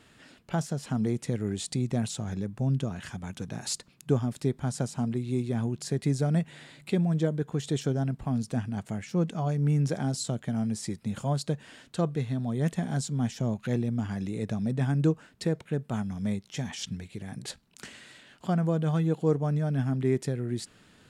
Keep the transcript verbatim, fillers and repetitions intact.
پس از حمله تروریستی در ساحل بوندای خبر داده است. دو هفته پس از حمله یهود ستیزانه که منجر به کشته شدن پانزده نفر شد، آقای مینز از ساکنان سیدنی خواست تا به حمایت از مشاغل محلی ادامه دهند و طبق برنامه جشن بگیرند. خانواده‌های قربانیان حمله تروریستی